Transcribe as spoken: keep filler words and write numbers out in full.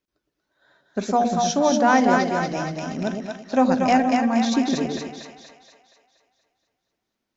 Der falt in soad deiljiers op jong ynimmer troch in erken mei sykriis.